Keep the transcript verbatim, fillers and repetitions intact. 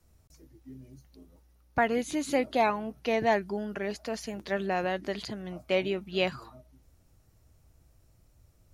Parece ser que aún queda algún resto sin trasladar del cementerio viejo.